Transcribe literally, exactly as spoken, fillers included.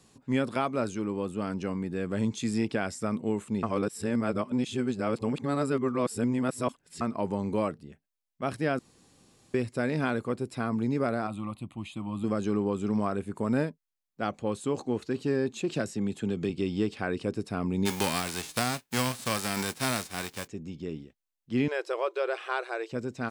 میاد قبل از جلو بازو انجام میده و این چیزیه که اصلا عرف نیست. حالا سه مدانیشه بهش دعوت که من از راسم نیمه ساختن آوانگاردیه. وقتی از بهترین حرکات تمرینی برای عضلات پشت بازو و جلو بازو رو معرفی کنه، در پاسخ گفته که چه کسی میتونه بگه یک حرکت تمرینی با ارزش‌تر یا سازنده تر از حرکت دیگه‌ایه. گرین اعتقاد داره هر حرکت تمرینی